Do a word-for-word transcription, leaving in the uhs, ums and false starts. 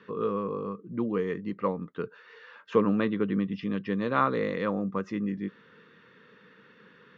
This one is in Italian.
uh, due di prompt. Sono un medico di medicina generale e ho un paziente di